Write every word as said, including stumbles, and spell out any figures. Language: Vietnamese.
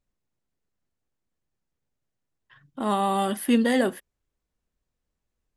Ờ, phim đấy là